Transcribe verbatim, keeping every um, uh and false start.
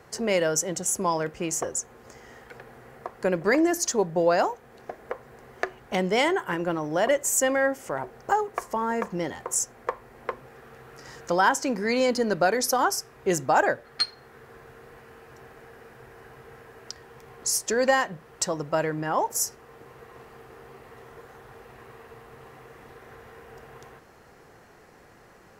tomatoes into smaller pieces. I'm going to bring this to a boil, and then I'm going to let it simmer for about five minutes. The last ingredient in the butter sauce is butter. Stir that till the butter melts.